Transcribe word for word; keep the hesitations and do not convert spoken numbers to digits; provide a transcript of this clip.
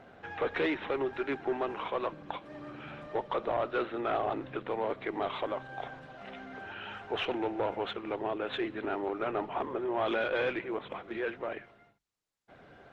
فكيف ندرك من خلق وقد عجزنا عن إدراك ما خلق؟ وصلى الله وسلم على سيدنا مولانا محمد وعلى آله وصحبه أجمعين.